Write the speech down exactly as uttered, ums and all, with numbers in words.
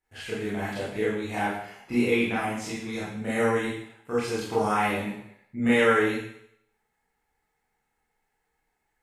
trivia matchup here. We have the eight nine seed. We have Mary versus Brian. Mary